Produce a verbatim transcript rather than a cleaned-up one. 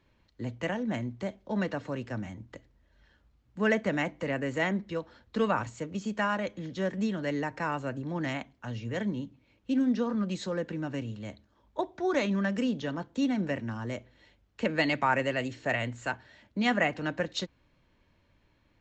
letteralmente o metaforicamente. Volete mettere, ad esempio, trovarsi a visitare il giardino della casa di Monet a Giverny in un giorno di sole primaverile, oppure in una grigia mattina invernale. Che ve ne pare della differenza? Ne avrete una percezione